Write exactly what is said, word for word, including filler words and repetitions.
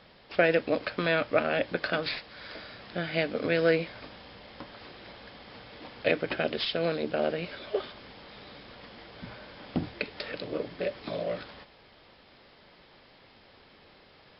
afraid it won't come out right because I haven't really ever tried to show anybody. Get that a little bit more.